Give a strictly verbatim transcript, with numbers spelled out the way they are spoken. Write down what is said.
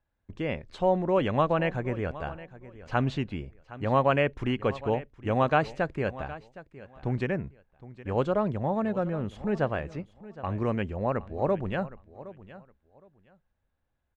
함께 처음으로 영화관에 가게 되었다. 잠시 뒤 영화관에 불이 꺼지고 영화가 시작되었다. 동재는 여자랑 영화관에 가면 손을 잡아야지. 안 그러면 영화를 뭐하러 보냐?